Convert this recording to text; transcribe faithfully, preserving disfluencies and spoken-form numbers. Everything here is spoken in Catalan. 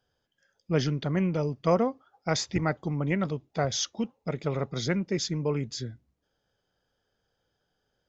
L'Ajuntament d'El Toro ha estimat convenient adoptar escut perquè el represente i simbolitze.